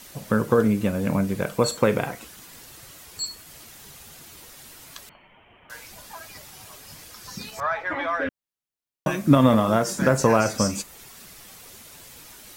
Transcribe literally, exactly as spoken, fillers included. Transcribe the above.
Oh, we're recording again. I didn't want to do that. Let's play back. All right, here we are. No, no, no. That's that's the last one.